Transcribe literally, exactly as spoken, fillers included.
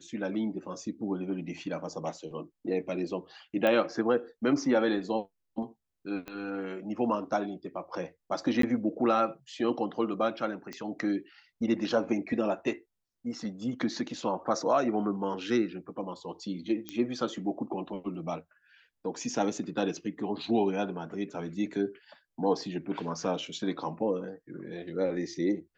sur la ligne défensive pour relever le défi là face à Barcelone. Il n'y avait pas les hommes. Et d'ailleurs, c'est vrai, même s'il y avait les hommes, euh, niveau mental, il n'était pas prêt. Parce que j'ai vu beaucoup là, sur un contrôle de balle, tu as l'impression qu'il est déjà vaincu dans la tête. Il se dit que ceux qui sont en face, ah, ils vont me manger, je ne peux pas m'en sortir. J'ai, j'ai vu ça sur beaucoup de contrôles de balle. Donc, si ça avait cet état d'esprit qu'on joue au Real de Madrid, ça veut dire que moi aussi, je peux commencer à chercher les crampons. Hein. Je vais aller essayer.